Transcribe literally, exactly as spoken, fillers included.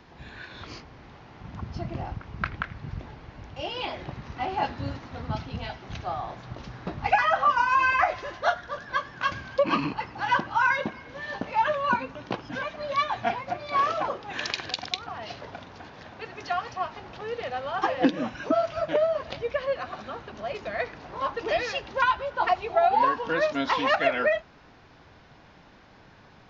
Check it out. And I have boots for mucking out the stalls. I got a horse! I got a horse! I got a horse! Check me out! Check me out! With the pajama top included. I love it. Look, look, look! You got it. I love the blazer. I love the boots. She brought me the Have you rode the horse? Merry Christmas. She's got her.